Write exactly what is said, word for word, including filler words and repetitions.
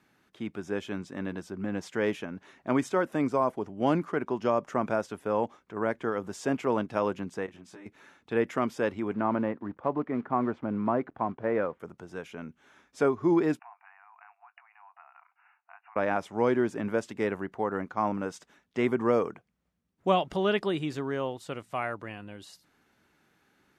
key positions in his administration. And we start things off with one critical job Trump has to fill, director of the Central Intelligence Agency. Today, Trump said he would nominate Republican Congressman Mike Pompeo for the position. So who is Pompeo and what do we know about him? That's what I asked Reuters investigative reporter and columnist David Rode. Well, politically, he's a real sort of firebrand. There's